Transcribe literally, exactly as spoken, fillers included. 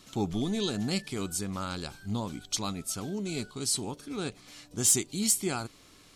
pobunile neke od zemalja novih članica Unije koje su otkrile da se isti